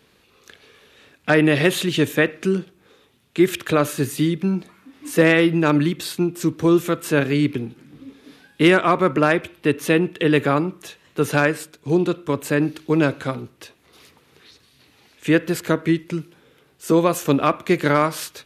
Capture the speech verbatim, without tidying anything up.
Eine hässliche Vettel, Giftklasse sieben, sähe ihn am liebsten zu Pulver zerrieben. Er aber bleibt dezent elegant, das heißt hundert Prozent unerkannt. Viertes Kapitel, sowas von abgegrast,